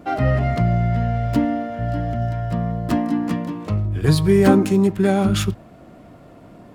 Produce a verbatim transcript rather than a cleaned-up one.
Лесбиянки не пляшут,